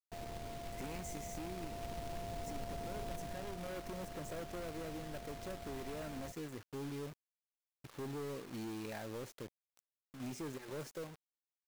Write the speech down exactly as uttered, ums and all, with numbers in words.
Sí, sí, sí. Si te puedo aconsejar y no tienes pensado todavía bien la fecha, te diría meses de julio, julio y agosto, inicios de agosto,